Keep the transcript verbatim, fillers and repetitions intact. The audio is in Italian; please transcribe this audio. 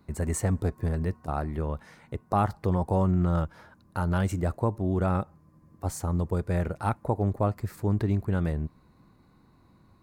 analizzati sempre più nel dettaglio e partono con analisi di acqua pura, passando poi per acqua con qualche fonte di inquinamento.